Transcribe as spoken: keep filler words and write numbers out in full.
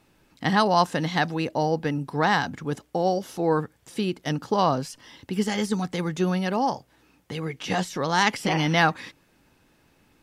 And how often have we all been grabbed with all four feet and claws because that isn't what they were doing at all. They were just relaxing. Yes. And now